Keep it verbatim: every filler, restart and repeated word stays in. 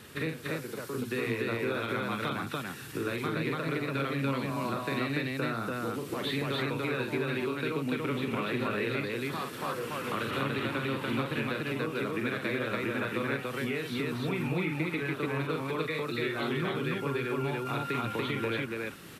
de la ciudad de la Gran Manzana. La imagen que está viendo ahora mismo la C N N está siendo recogida desde un helicóptero muy próximo a la isla de Ellis. Ahora están realizando imágenes de artistas de la primera caída de la primera torre y es muy, muy, muy difícil porque la luz de humo hace imposible ver.